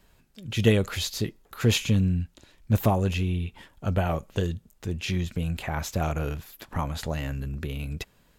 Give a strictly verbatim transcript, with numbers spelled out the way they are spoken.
Judeo-Christian mythology about the, the Jews being cast out of the Promised Land and being